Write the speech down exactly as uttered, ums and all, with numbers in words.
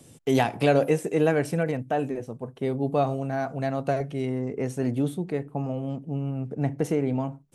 Ya, claro, es, es la versión oriental de eso, porque ocupa una, una nota que es el yuzu, que es como un- un- una especie de limón.